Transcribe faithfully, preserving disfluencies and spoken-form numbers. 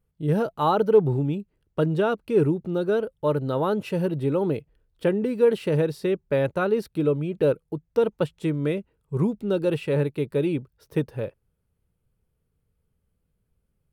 यह आर्द्रभूमि पंजाब के रूपनगर और नवांशहर जिलों में चंडीगढ़ शहर से पैंतालीस किलोमीटर उत्तर पश्चिम में रूपनगर शहर के करीब स्थित है।